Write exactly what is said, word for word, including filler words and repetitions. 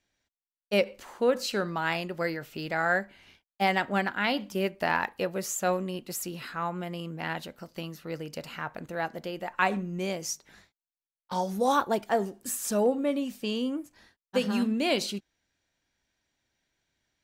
it puts your mind where your feet are. And when I did that, it was so neat to see how many magical things really did happen throughout the day that I missed a lot, like a, so many things that uh-huh. you miss. You